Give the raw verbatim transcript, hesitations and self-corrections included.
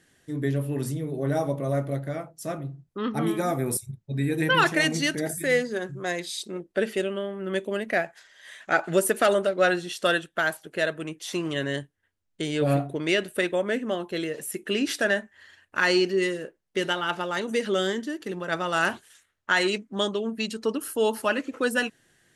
E o beija-florzinho olhava para lá e para cá, sabe? Uhum. Amigável, assim. Poderia, de Não, repente, chegar muito acredito que perto e... seja, mas não- prefiro não, não me comunicar. Ah, você falando agora de história de pássaro que era bonitinha, né? E eu fico Ah, com medo, foi igual meu irmão, que ele é ciclista, né? Aí ele pedalava lá em Uberlândia, que ele morava lá. Aí mandou um vídeo todo fofo. Olha que coisa